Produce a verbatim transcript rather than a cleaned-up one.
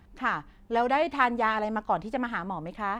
ค่ะแล้วได้ทานยาอะไรมาก่อนที่จะมาหาหมอไหมคะ